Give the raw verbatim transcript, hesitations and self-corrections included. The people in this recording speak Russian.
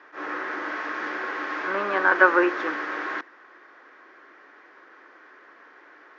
Мне надо выйти.